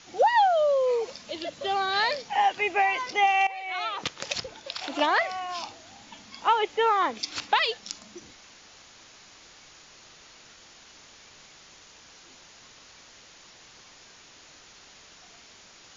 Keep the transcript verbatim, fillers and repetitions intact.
Woo! Is it still on? Happy birthday! It's on? Oh, it's still on. Bye!